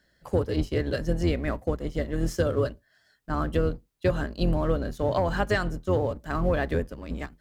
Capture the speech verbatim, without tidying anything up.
quote 的一些人，甚至也没有quote的一些人，就是社论，然后就就很阴谋论的说，哦，他这样子做，台湾未来就会怎么样。